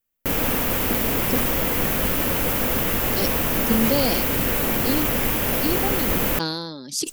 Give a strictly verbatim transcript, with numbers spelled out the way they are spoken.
근데 일, 일본이니까 식